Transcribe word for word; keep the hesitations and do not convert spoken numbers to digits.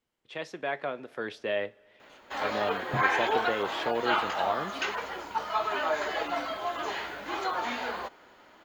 Chested back on the first day, and then the second day is shoulders and arms.